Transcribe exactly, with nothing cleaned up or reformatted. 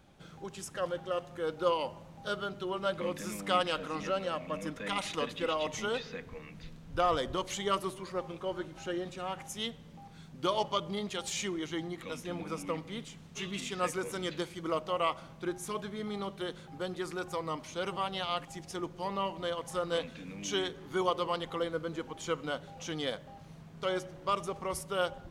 Uciskamy klatkę do ewentualnego odzyskania krążenia. Pacjent kaszle, otwiera oczy. Dalej, do przyjazdu służb ratunkowych i przejęcia akcji. Do opadnięcia z sił, jeżeli nikt nas nie mógł zastąpić. Oczywiście na zlecenie defibrylatora, który co dwie minuty będzie zlecał nam przerwanie akcji w celu ponownej oceny, czy wyładowanie kolejne będzie potrzebne, czy nie. To jest bardzo proste.